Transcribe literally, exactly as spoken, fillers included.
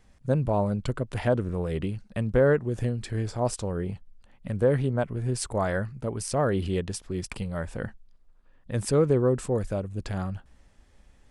Then Balin took up the head of the lady, and bare it with him to his hostelry, and there he met with his squire, that was sorry he had displeased King Arthur. And so they rode forth out of the town.